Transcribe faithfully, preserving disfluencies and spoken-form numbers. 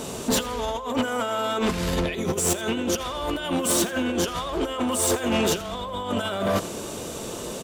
جانم ای حسین جانم، حسین جانم، حسین جانم.